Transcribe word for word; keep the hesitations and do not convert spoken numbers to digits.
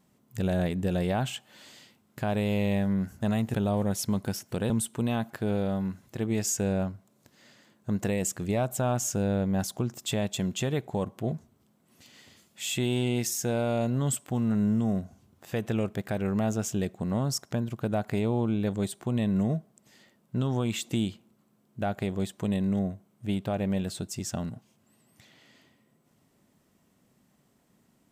de la, de la Iași, care înainte de Laura să mă căsătoresc îmi spunea că trebuie să îmi trăiesc viața, să-mi ascult ceea ce îmi cere corpul și să nu spun nu fetelor pe care urmează să le cunosc, pentru că dacă eu le voi spune nu, nu voi ști dacă îi voi spune nu viitoare mele soții sau nu.